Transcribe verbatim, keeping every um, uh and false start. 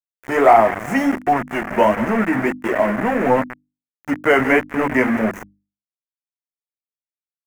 que la vie bon Dieu bon nous lui mettez en nous, hein, qui permet nous de mouvement.